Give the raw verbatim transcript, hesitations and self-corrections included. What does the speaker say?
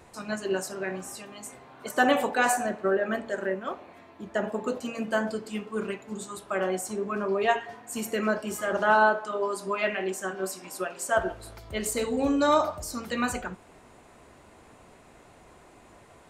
personas de las organizaciones están enfocadas en el problema en terreno y tampoco tienen tanto tiempo y recursos para decir, bueno, voy a sistematizar datos, voy a analizarlos y visualizarlos. El segundo son temas de campaña.